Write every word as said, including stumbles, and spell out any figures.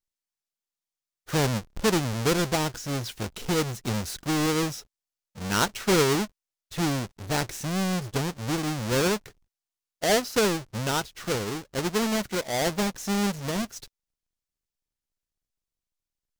From putting litter boxes for kids in schools, not true, to vaccines don't really work, also not true. Are we going after all vaccines next?